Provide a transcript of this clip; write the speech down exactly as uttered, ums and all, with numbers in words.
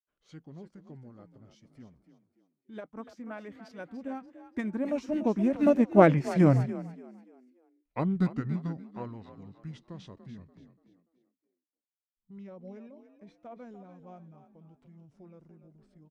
Se conoce como la transición. La próxima legislatura tendremos un gobierno de coalición. Han detenido a los golpistas a tiempo. Mi abuelo estaba en La Habana cuando triunfó la revolución.